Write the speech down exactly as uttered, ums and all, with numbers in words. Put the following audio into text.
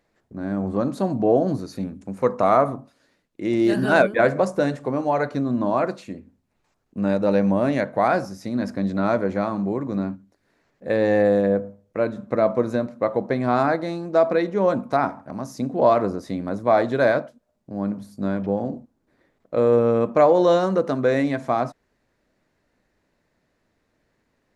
né? Os ônibus são bons, assim, confortável. E, não, eu Aham. viajo bastante. Como eu moro aqui no norte, né, da Alemanha, quase, assim, na Escandinávia, já, Hamburgo, né? É, para, por exemplo, para Copenhagen, dá para ir de ônibus. Tá, é umas cinco horas, assim, mas vai direto. Um ônibus, né, é bom. Para Holanda também é fácil.